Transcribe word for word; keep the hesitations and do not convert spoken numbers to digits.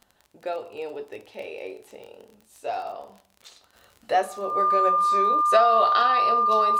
go in with the K eighteen. So that's what we're gonna do. So I am going